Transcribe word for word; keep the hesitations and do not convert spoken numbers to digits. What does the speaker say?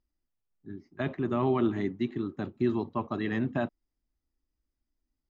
الاكل ده هو اللي هيديك التركيز والطاقه دي، لان انت